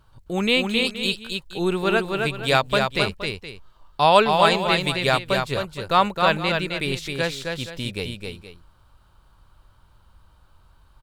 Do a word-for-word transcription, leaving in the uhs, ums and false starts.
उ'नें गी इक उर्वरक विज्ञापन ते ऑल वाइन दे विज्ञापन च कम्म करने दी पेशकश कीती गेई।